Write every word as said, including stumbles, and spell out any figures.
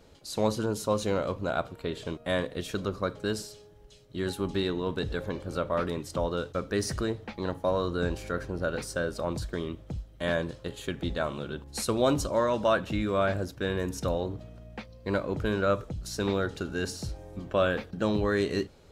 So once it installs, you're going to open the application, and it should look like this. Yours would be a little bit different because I've already installed it, but basically you're going to follow the instructions that it says on screen, and it should be downloaded. So once R L Bot G U I has been installed, you're going to open it up similar to this, but don't worry, it